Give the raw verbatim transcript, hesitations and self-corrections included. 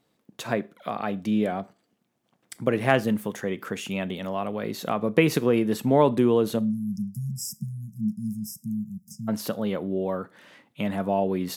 type uh, idea, but it has infiltrated Christianity in a lot of ways. Uh, but basically, this moral dualism, constantly at war, and have always